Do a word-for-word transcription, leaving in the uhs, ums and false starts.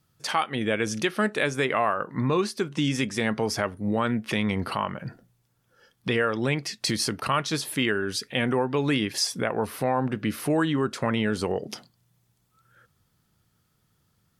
taught me that as different as they are, most of these examples have one thing in common. They are linked to subconscious fears and or beliefs that were formed before you were twenty years old.